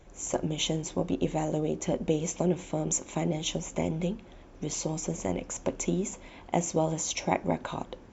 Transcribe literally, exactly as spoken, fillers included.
Submissions will be evaluated based on a firm's financial standing, resources and expertise, as well as track record.